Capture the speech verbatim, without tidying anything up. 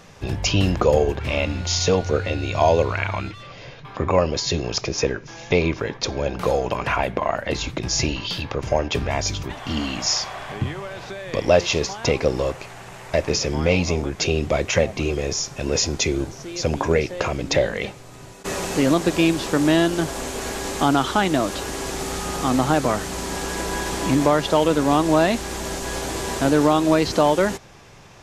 team gold and silver in the all-around, Grigori Massoud was considered favorite to win gold on high bar. As you can see, he performed gymnastics with ease. But let's just take a look at this amazing routine by Trent Dimas and listen to some great commentary. The Olympic Games for men on a high note on the high bar. In bar Stalder the wrong way. Another wrong way Stalder.